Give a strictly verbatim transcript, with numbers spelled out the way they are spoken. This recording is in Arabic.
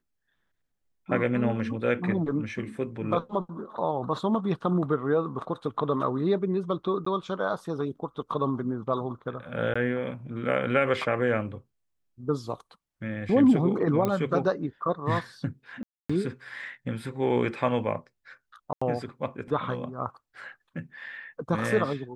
حاجة منهم مش متأكد، هم مش الفوتبول بس لا. هم اه بس هم بيهتموا بالرياضة بكرة القدم قوي، هي بالنسبة لدول شرق آسيا زي كرة القدم بالنسبة لهم كده. ايوه، الل- اللعبة الشعبية عندهم. بالظبط. ماشي، والمهم يمسكوا الولد يمسكوا بدأ يكرس. يمسكوا يطحنوا بعض. اه، يمسكوا بعض دي يطحنوا بعض. حقيقة. تخسير ماشي. عظيم.